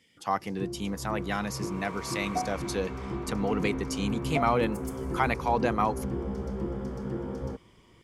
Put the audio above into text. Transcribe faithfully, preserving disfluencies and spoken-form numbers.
talking to the team. It's not like Giannis is never saying stuff to to motivate the team. He came out and kind of called them out.